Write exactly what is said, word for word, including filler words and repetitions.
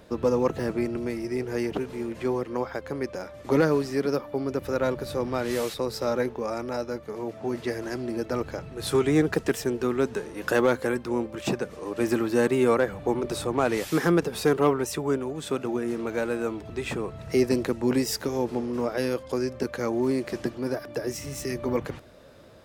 qodobada warka habeenimo idin haya radio Jowharna waxa kamid ah golaha wasiirada xukuumadda federaalka Soomaaliya oo soo saaray go'aan adag oo ku wajahan amniga dalka mas'uuliyiin ka tirsan dawladda iyo qaybaha kala duwan bulshada oo ra'iisul wasaarihii hore xukuumadda Soomaaliya Maxamed Xuseen Roble si weyn ugu soo dhaweeyay magaalada Muqdisho ciidanka booliiska oo mamnuucay qodida kaawooyinka degmada Cabdicasiis ee gobolka